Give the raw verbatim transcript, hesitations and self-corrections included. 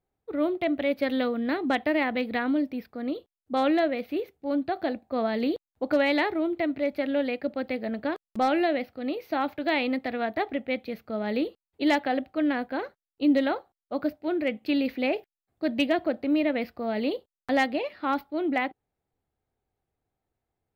Room టెంపరేచర్లో ఉన్న butter యాభై గ్రాములు తీసుకొని బౌల్లో వేసి స్పూన్తో కలుపుకోవాలి. ఒకవేళ రూమ్ టెంపరేచర్లో లేకపోతే కనుక బౌల్లో వేసుకొని సాఫ్ట్గా అయిన తర్వాత ప్రిపేర్ చేసుకోవాలి. ఇలా కలుపుకున్నాక ఇందులో ఒక స్పూన్ రెడ్ చిల్లీ ఫ్లేక్స్, కొద్దిగా కొత్తిమీర వేసుకోవాలి. అలాగే హాఫ్ స్పూన్ బ్లాక్